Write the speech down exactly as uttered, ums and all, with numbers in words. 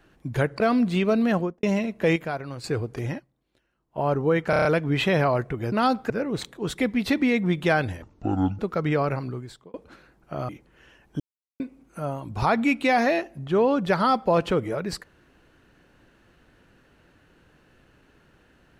घटक्रम जीवन में होते हैं, कई कारणों से होते हैं, और वो एक अलग विषय है ऑल टुगेदर ना कदर, उस, उसके पीछे भी एक विज्ञान है, तो कभी और हम लोग इसको आ, आ, भाग्य क्या है जो जहां पहुंचोगे, और इस